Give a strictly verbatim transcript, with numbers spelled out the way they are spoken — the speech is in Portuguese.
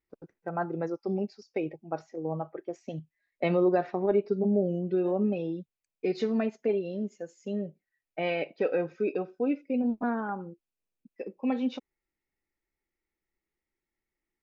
para Madrid, mas eu tô muito suspeita com Barcelona, porque assim, é meu lugar favorito do mundo, eu amei. Eu tive uma experiência assim, é, que eu, eu fui, eu fui e fiquei numa. Como a gente